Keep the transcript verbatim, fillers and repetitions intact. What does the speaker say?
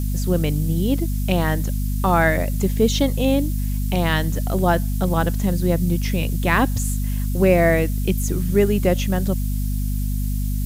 women need and are deficient in, and a lot a lot of times we have nutrient gaps where it's really detrimental